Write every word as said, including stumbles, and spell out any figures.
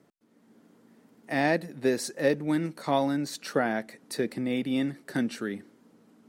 Add this Edwyn Collins track to Canadian country.